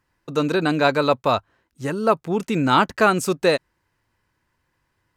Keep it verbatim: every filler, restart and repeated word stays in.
ನಂಗಾಗಲ್ಲಪ್ಪ, ಎಲ್ಲ ಪೂರ್ತಿ ನಾಟ್ಕ ಅನ್ಸುತ್ತೆ.